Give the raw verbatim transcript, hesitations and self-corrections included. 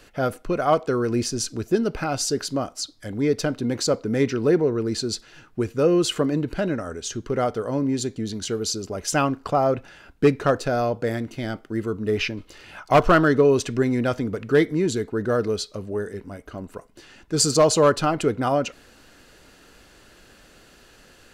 have put out their releases within the past six months, and we attempt to mix up the major label releases with those from independent artists who put out their own music using services like SoundCloud, Big Cartel, Bandcamp, Reverb Nation. Our primary goal is to bring you nothing but great music, regardless of where it might come from. This is also our time to acknowledge